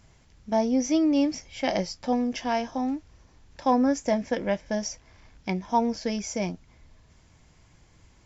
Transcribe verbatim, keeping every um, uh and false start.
by using names such as Tung Chye Hong, Thomas Stamford Raffles and Hon Sui Sen